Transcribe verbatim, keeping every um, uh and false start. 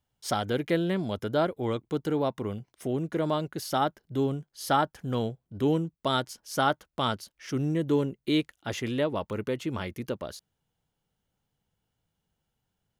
सादर केल्लें मतदार ओळखपत्र वापरून फोन क्रमांक सात दोन सात णव दोन पांच सात पांच शुन्य दोन एक आशिल्ल्या वापरप्याची म्हायती तपास.